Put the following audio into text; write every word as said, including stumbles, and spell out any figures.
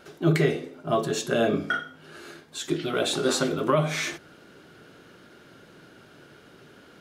Okay, I'll just um, scoop the rest of this out of the brush.